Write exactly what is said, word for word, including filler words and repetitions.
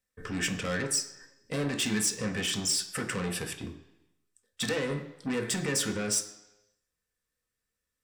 pollution targets and achieve its ambitions for twenty fifty. Today, we have two guests with us